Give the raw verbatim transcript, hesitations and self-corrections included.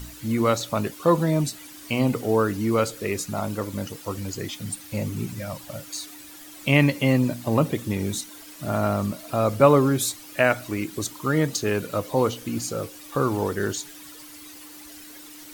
U S-funded programs and or U S-based non-governmental organizations and media outlets. And in Olympic news, um, a Belarus athlete was granted a Polish visa per Reuters.